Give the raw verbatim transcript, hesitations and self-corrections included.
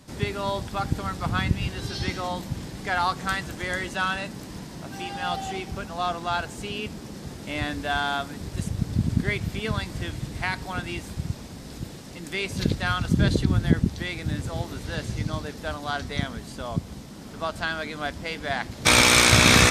Big old buckthorn behind me. This is a big old, got all kinds of berries on it. A female tree putting out a lot of seed, and um, it's just a great feeling to hack one of these invasives down, especially when they're big and as old as this. You know they've done a lot of damage, so it's about time I get my payback.